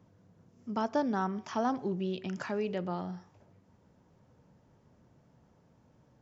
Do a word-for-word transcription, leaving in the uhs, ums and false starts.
Butter Naan Talam Ubi and Kari Debal